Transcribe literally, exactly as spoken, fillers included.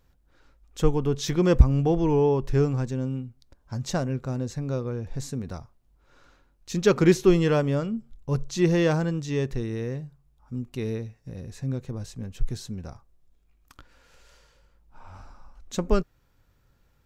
적어도 지금의 방법으로 대응하지는 않지 않을까 하는 생각을 했습니다. 진짜 그리스도인이라면 어찌해야 하는지에 대해 함께 생각해 봤으면 좋겠습니다. 첫 번째,